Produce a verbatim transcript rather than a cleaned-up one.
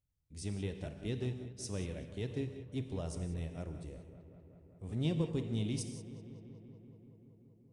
К земле торпеды, свои ракеты и плазменные орудия. В небо поднялись